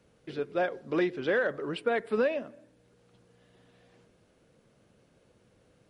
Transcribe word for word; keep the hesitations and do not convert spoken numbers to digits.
That that belief is error, but respect for them.